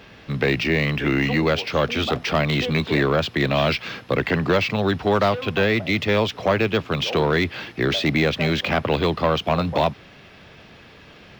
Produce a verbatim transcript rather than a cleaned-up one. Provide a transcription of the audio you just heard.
Beijing to U S charges of Chinese nuclear espionage, but a congressional report out today details quite a different story. Here's C B S News Capitol Hill correspondent Bob.